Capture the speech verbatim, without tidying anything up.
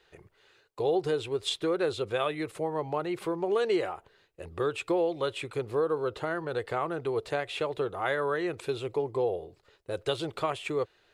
Gold has withstood as a valued form of money for millennia, and Birch Gold lets you convert a retirement account into a tax-sheltered I R A in physical gold. That doesn't cost you a